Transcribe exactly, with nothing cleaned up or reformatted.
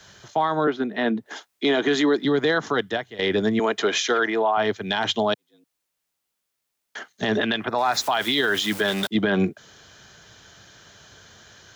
farmers and, and you know, because you were you were there for a decade, and then you went to Assurity Life and National Agent, and and then for the last five years you've been you've been